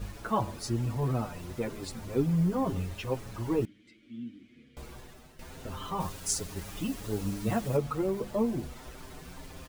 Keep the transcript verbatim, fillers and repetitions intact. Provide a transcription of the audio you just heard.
'cause in Horai there is no knowledge of great evil. The hearts of the people never grow old.